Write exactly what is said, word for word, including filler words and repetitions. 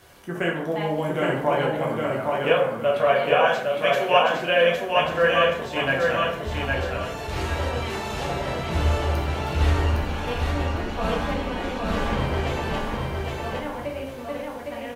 Your favorite one more one day, probably gotta come down. Yep, that's right. Yeah, that's thanks right. for watching today. Thanks for watching very much. We'll see you next time. We'll see you next time.